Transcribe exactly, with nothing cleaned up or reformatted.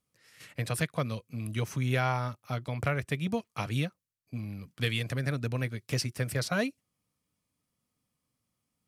Entonces, cuando yo fui a, a comprar este equipo, había, evidentemente no te pone qué existencias hay,